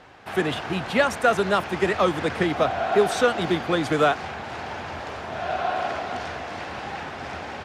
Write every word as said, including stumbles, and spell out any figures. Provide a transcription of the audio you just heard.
Finish. He just does enough to get it over the keeper. He'll certainly be pleased with that.